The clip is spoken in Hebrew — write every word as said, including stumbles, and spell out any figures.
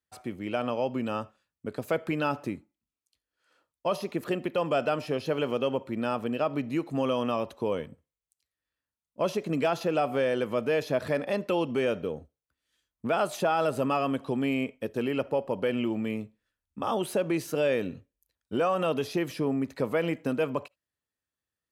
כספי ואילנה רובינה בקפה פינאטי. אושיק הבחין פתאום באדם שיושב לבדו בפינה ונראה בדיוק כמו ליאונרד כהן. אושיק ניגש אליו לוודא שאכן אין טעות בידו. ואז שאל הזמר המקומי את אליל הפופ הבינלאומי, מה הוא עושה בישראל? ליאונרד השיב שהוא מתכוון להתנדב בכ...